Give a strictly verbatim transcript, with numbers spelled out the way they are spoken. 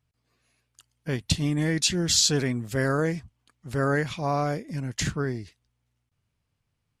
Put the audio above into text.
A teenager sitting very, very high in a tree.